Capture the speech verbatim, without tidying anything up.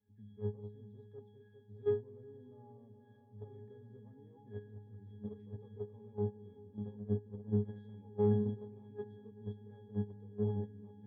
Właśnie uzyskać zezwolenie na zalegalizowanie obiektu, czyli ktoś, kto dokonał budowy w warunkach samochodu budowlanych czy dopuszczenia prac budowlanych ma